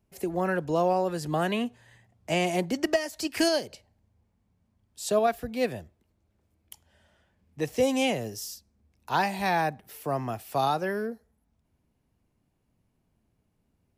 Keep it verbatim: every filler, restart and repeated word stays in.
that wanted to blow all of his money and, and did the best he could. So I forgive him. The thing is, I had from my father